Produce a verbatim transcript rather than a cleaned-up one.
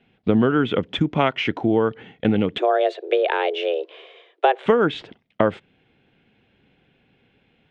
the murders of Tupac Shakur and the Notorious B I G But first, our